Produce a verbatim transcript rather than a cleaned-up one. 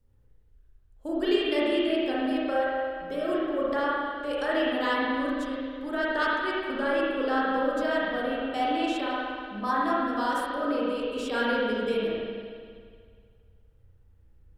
हुगली नदी दे कंढे पर देउलपोटा ते हरिनारायणपुर च पुरातात्विक खुदाई कोला दो ज्हार ब'रे पैह्‌लें शा मानव नवास होने दे इशारे मिलदे न।